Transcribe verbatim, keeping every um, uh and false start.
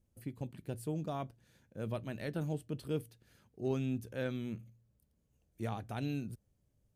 viel Komplikation gab, äh, was mein Elternhaus betrifft. Und ähm, ja, dann